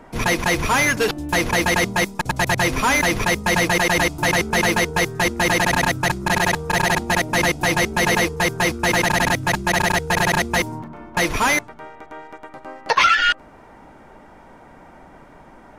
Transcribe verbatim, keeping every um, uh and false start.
I've I've hired this. I've I've I've I've I've hired. I've I've I've I've hired.